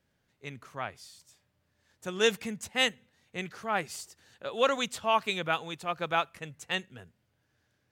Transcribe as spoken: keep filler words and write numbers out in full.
in Christ, to live content in Christ. What are we talking about when we talk about contentment?